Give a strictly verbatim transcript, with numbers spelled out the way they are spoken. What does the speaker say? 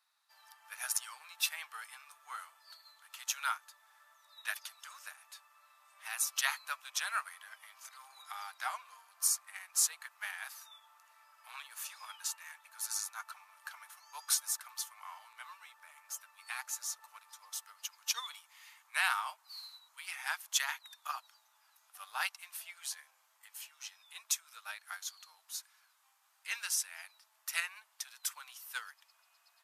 that has the only chamber in the world, I kid you not, that can do that, has jacked up the generator, and through uh, downloads and sacred math, only a few understand, because this is not com coming from books, this comes from our own memory banks that we access according to our spiritual maturity. Now, we have jacked up the light infusion, infusion into the light isotopes in the sand ten to the twenty-third.